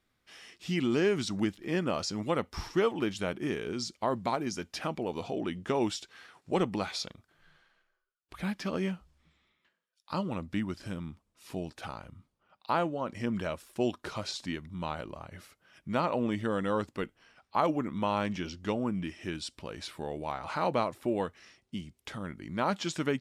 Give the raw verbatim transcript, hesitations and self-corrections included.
He lives within us, and what a privilege that is. Our body is the temple of the Holy Ghost. What a blessing. But can I tell you, I want to be with him full time. I want him to have full custody of my life, not only here on earth, but I wouldn't mind just going to his place for a while. How about for eternity? Not just a vacation.